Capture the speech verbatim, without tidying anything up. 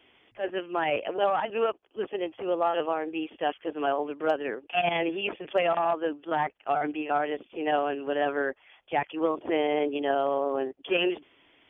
because of my, well, I grew up listening to a lot of R and B stuff because of my older brother. And he used to play all the black R and B artists, you know, and whatever, Jackie Wilson, you know, and James